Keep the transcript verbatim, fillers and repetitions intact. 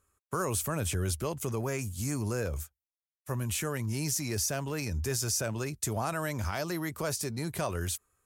Burrow's furniture is built for the way you live. From ensuring easy assembly and disassembly to honoring highly requested new colors,